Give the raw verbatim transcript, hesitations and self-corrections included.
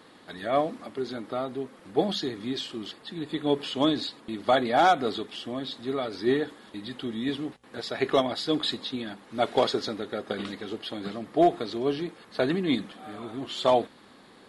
Anial apresentado bons serviços, significam opções e variadas opções de lazer e de turismo. Essa reclamação que se tinha na costa de Santa Catarina, que as opções eram poucas, hoje está diminuindo. Houve um salto.